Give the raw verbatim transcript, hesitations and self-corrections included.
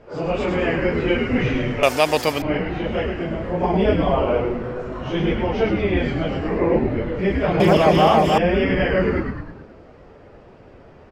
Zobaczymy, jak będzie później. Prawda, bo to... Mam jedno, ale że niepotrzebnie jest mecz piękna, nie wiem, jaka